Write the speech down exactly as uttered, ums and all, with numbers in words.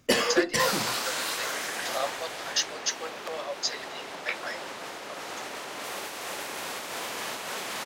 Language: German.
Seitdem habe ich dann Strafworten als Sportsponsor hauptsächlich einmal.